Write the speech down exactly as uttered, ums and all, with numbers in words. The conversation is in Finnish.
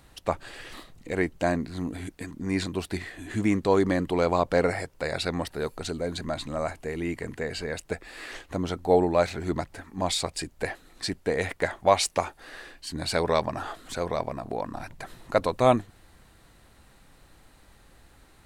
erittäin niin sanotusti hyvin toimeen tulevaa perhettä ja semmoista, jotka sieltä ensimmäisenä lähtee liikenteeseen ja sitten tämmöiset koululaisryhmät, massat sitten, sitten ehkä vasta siinä seuraavana, seuraavana vuonna, että katsotaan.